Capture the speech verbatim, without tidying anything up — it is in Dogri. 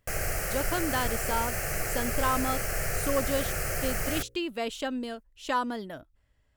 जखम दा रिसाव, संक्रामक, सोजश ते दृष्टिवैषम्य शामल न।